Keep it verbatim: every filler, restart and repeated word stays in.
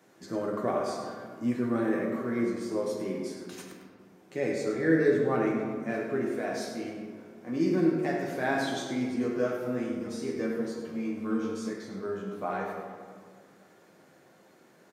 It's going across. You can run it at crazy slow speeds. Okay, so here it is running at a pretty fast speed. I mean, even at the faster speeds, you'll definitely you'll see a difference between version six and version five.